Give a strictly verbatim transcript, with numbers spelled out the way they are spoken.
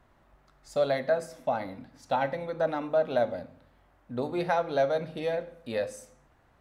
So let us find, starting with the number eleven. Do we have eleven here? Yes.